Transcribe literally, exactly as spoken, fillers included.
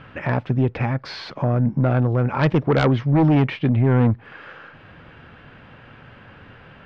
after the attacks on nine eleven. I think what I was really interested in hearing